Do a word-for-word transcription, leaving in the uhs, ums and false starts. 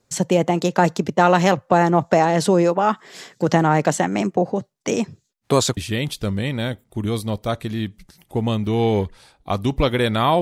Tietenkin kaikki pitää olla helppoa ja nopeaa ja sujuvaa, kuten aikaisemmin puhuttiin. Tuossa gente também, né? Curioso notar que ele comandou a dupla Grenal